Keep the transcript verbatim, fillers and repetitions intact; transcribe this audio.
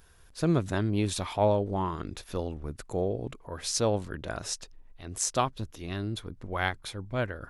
Some of them used a hollow wand filled with gold or silver dust and stopped at the ends with wax or butter.